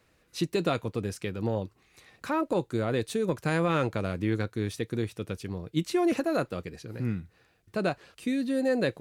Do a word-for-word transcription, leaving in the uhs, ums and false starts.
知ってたことですけれども、韓国あるいは中国台湾から留学してくる人たちも一様に下手だったわけですよね、うん、ただきゅうじゅうねんだい